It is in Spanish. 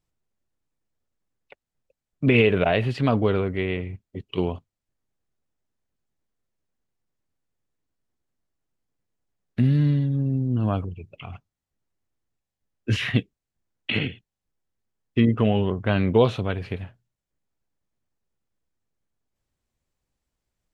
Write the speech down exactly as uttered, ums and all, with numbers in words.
Verdad, ese sí me acuerdo que que estuvo. Mm, no me acuerdo. Sí, como gangoso pareciera.